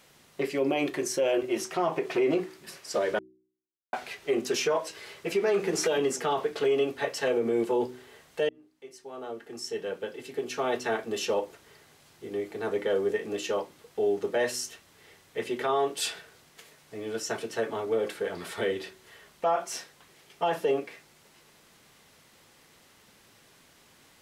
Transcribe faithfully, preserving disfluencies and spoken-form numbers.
If your main concern is carpet cleaning, sorry, back into shot. If your main concern is carpet cleaning, pet hair removal, then it's one I would consider. But if you can try it out in the shop, you know, you can have a go with it in the shop, all the best. If you can't, then you just have to take my word for it, I'm afraid. But I think